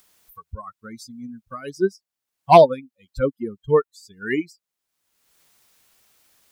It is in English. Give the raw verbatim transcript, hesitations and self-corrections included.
for Brock Racing Enterprises, hauling a Tokyo Torque Series.